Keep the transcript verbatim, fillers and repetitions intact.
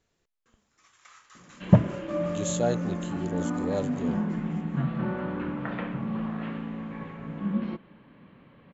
десантники и росгвардия